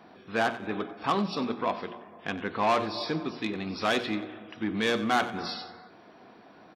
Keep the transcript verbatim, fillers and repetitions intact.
that they would pounce on the Prophet and regard his sympathy and anxiety to be mere madness.